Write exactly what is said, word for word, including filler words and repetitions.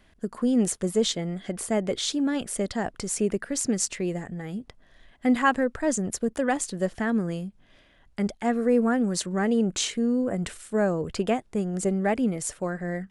The Queen's physician had said that she might sit up to see the Christmas tree that night and have her presents with the rest of the family, and everyone was running to and fro to get things in readiness for her.